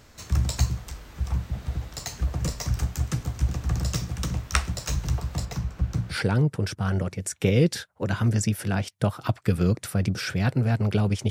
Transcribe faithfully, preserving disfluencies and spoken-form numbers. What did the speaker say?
Schlankt und sparen dort jetzt Geld oder haben wir sie vielleicht doch abgewürgt? Weil die Beschwerden werden, glaube ich, nicht